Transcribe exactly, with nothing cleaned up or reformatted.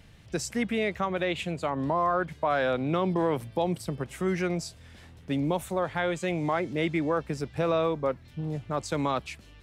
The sleeping accommodations are marred by a number of bumps and protrusions. The muffler housing might maybe work as a pillow, but not so much.